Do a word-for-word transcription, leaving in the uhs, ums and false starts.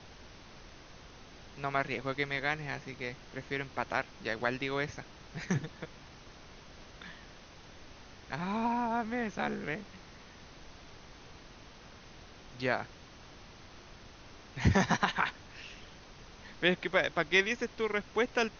No me arriesgo a que me ganes, así que prefiero empatar. Ya igual digo esa. ¡Ah! Me salvé. Ya. Pero es que ¿para pa qué dices tu respuesta al